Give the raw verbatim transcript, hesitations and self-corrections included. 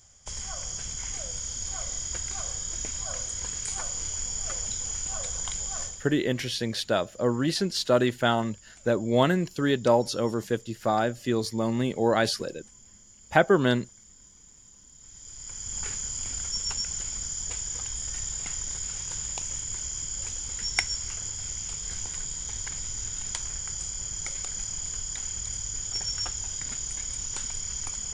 Pretty interesting stuff. A recent study found that one in three adults over fifty-five feels lonely or isolated. Peppermint